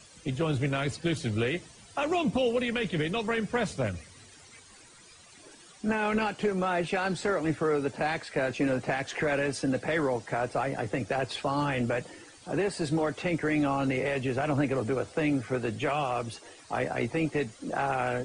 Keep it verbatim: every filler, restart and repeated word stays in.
He joins me now exclusively. Uh, Ron Paul, what do you make of it? Not very impressed then? No, not too much. I'm certainly for the tax cuts, you know, the tax credits and the payroll cuts. I, I think that's fine, but uh, this is more tinkering on the edges. I don't think it'll do a thing for the jobs. I, I think that uh,